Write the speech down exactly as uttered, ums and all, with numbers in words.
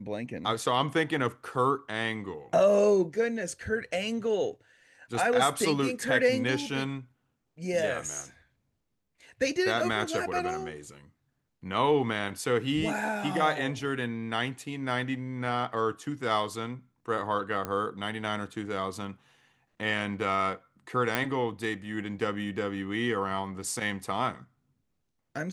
blanking. Uh, so I'm thinking of Kurt Angle. Oh goodness, Kurt Angle. Just I was absolute technician. Angle, but... Yes. Yeah, man. They did that matchup would have been amazing. No, man. So he wow. he got injured in nineteen ninety-nine or two thousand. Bret Hart got hurt ninety-nine or two thousand, and uh, Kurt Angle debuted in W W E around the same time. I'm